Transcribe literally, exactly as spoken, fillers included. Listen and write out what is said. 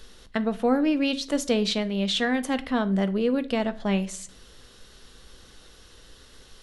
And before we reached the station, the assurance had come that we would get a place.